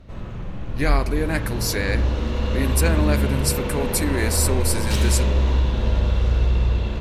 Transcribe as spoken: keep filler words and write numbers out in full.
Yardley and Eccles say the internal evidence for Courtois' sources is visible.